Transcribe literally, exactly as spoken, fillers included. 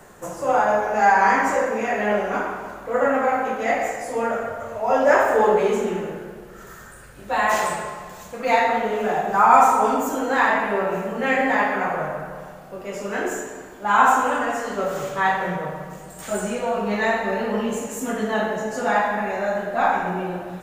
So uh, the answer here enna total number of tickets sold all the four days இருக்கு. இப்போ add எப்படி add பண்ணுவீங்க? Last once ன்னு add பண்ணுவீங்க. முன்னாடி ஆட் பண்ண கூடாது. ஓகே ஸ்டூடண்ட்ஸ், லாஸ்ட் ன்னு மெசேஜ் வரும் ஆட் பண்ணுவோம். So zero இங்க என்ன இருக்கு? only six மட்டும் தான் இருக்கு. six ஓட ஆட் பண்ண ஏதாவது இருக்கா? இதுவே